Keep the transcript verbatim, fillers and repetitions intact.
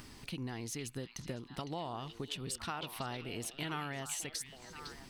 recognize is that the, the law, which was codified as N R S six